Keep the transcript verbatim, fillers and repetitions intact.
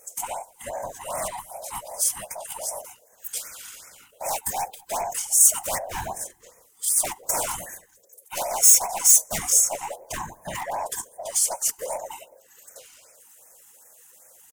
et on voit l'évolution avec les années. D'accord, donc c'est d'abord c'était la laisser l'espace et le temps à l'autre de s'exprimer.